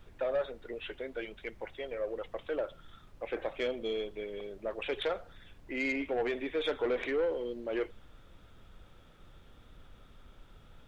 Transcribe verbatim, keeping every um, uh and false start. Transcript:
afectadas entre un setenta y un cien por ciento en algunas parcelas, afectación de, de la cosecha, y como bien dices, el colegio en mayor